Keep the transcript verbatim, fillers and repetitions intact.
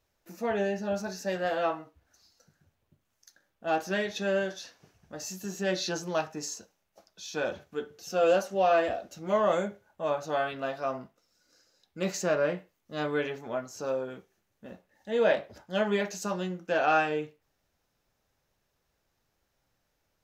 before this, I just like to say that um, uh, today at church, my sister said she doesn't like this shirt, but so that's why tomorrow, oh sorry, I mean like um, next Saturday, I'm gonna wear a different one. So yeah. Anyway, I'm gonna react to something that I